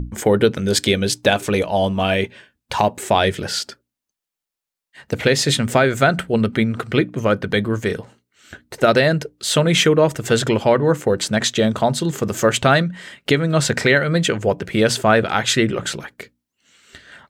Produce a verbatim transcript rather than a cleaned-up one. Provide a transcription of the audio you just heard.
afford it, then this game is definitely on my top five list. The PlayStation five event wouldn't have been complete without the big reveal. To that end, Sony showed off the physical hardware for its next-gen console for the first time, giving us a clear image of what the P S five actually looks like.